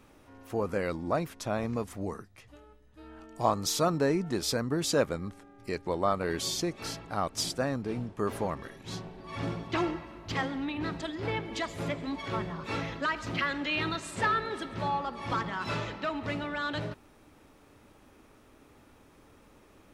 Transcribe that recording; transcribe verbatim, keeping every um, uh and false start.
for their lifetime of work. On Sunday, December seventh, it will honor six outstanding performers. Don't tell me not to live, just sit and putter. Life's candy and the sun's a ball of butter. Don't bring around a